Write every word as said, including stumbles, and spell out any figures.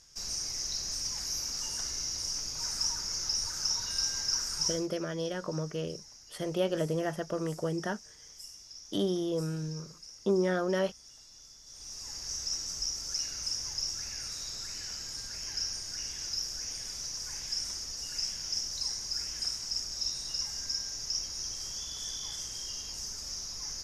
diferente manera, como que sentía que lo tenía que hacer por mi cuenta. Y, y nada, una vez